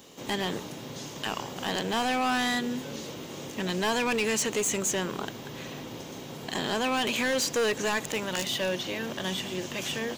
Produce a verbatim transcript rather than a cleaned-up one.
And then, oh, and another one, and another one. You guys hit these things in. And another one. Here's the exact thing that I showed you, and I showed you the pictures.